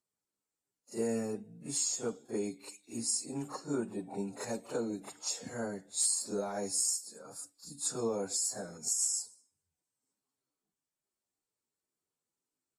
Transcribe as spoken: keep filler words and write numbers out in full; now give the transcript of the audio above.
The bishopric is included in Catholic Church's list of titular sees.